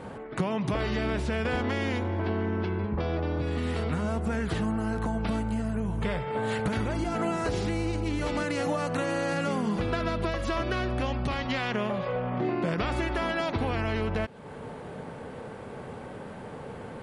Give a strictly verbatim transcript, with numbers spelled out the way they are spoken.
Compa, llévese de mí. Nada personal, compañero. ¿Qué? Pero ella no es así, yo me niego a creerlo. Nada personal, compañero. Pero así te lo cuero y usted...